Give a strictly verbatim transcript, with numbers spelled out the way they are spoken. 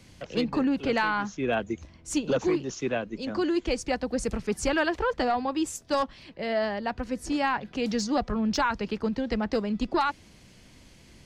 in colui che la, si radica. Sì, la in, cui, fede si radica. in colui che ha espiato queste profezie. Allora, l'altra volta avevamo visto eh, la profezia che Gesù ha pronunciato e che è contenuta in Matteo ventiquattro.